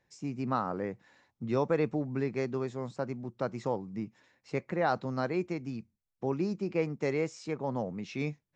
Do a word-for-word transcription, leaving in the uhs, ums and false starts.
gestiti male, di opere pubbliche dove sono stati buttati soldi, si è creata una rete di politiche e interessi economici